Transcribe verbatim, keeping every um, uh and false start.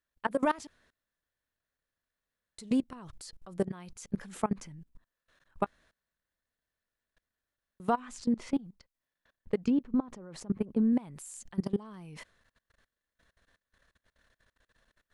at the rat to leap out of the night and confront him. Vast and faint, the deep mutter of something immense and alive.